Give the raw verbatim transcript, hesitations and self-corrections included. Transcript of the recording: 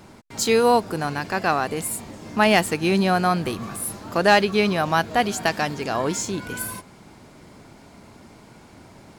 中央区の中川です。毎朝牛乳を飲んでいます。こだわり牛乳はまったりした感じが美味しいです。